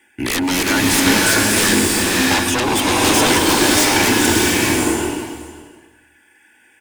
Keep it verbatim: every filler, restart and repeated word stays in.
In the United States, Fox was